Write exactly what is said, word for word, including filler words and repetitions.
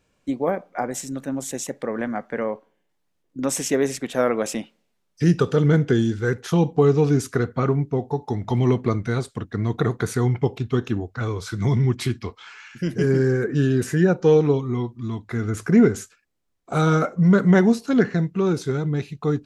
igual a veces no tenemos ese problema, pero no sé si habéis escuchado algo así. Sí, totalmente. Y de hecho puedo discrepar un poco con cómo lo planteas porque no creo que sea un poquito equivocado, sino un muchito. Eh, y sí, a todo lo, lo, lo que describes. Ah, me, me gusta el ejemplo de Ciudad de México y